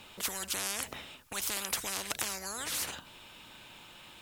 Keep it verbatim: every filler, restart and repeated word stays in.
Georgia within twelve hours.